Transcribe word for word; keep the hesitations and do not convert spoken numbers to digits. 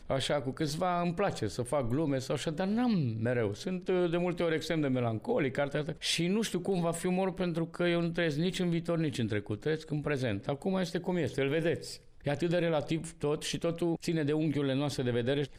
așa cu câțiva, îmi place să fac glume sau așa, dar n-am mereu. Sunt de multe ori extrem de melancolic, cartea și nu știu cum va fi umorul, pentru că eu nu trăiesc nici în viitor, nici în trecut, trăiesc în prezent. Acum este cum este, îl vedeți. E atât de relativ tot și totul ține de unghiurile noastre de vedere.